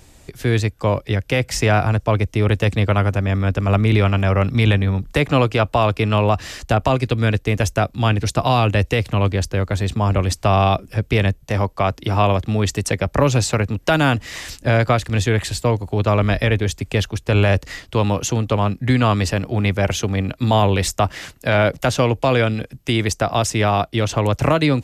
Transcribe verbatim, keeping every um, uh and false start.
fyysikko ja keksijä. Hänet palkittiin juuri Tekniikan Akatemian myöntämällä miljoonan euron Millennium-teknologiapalkinnolla. Tämä palkinto myönnettiin tästä mainitusta A L D-teknologiasta, joka siis mahdollistaa pienet, tehokkaat ja halvat muistit sekä prosessorit. Mutta tänään kahdeskymmenesyhdeksäs toukokuuta olemme erityisesti keskustelleet Tuomo Suntolan dynaamisen universumin mallista. Tässä on ollut paljon tiivistä asiaa. Jos haluat radion